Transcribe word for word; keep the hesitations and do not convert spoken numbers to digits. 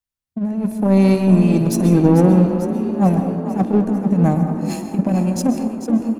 Nadie fue y nos ayudó, nada, absolutamente nada. Y para nosotros,